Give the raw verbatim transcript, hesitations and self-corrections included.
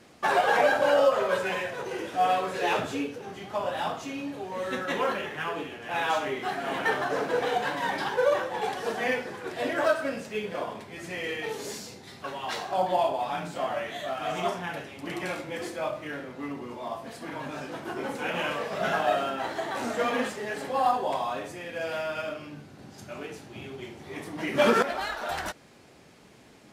Painful, or was it, uh, was it ouchy? Would you call it ouchy, or? It would have been owie and ouchy. and, and your husband's ding dong, is it? A Wawa. A Wawa, I'm sorry. Uh, he doesn't have a ding dong. We get them mixed up here in the woo-woo office. We don't know the difference. I know. Uh, so it's, it's Wawa, is it, um... Oh, it's wee-wee. It's wee-wee.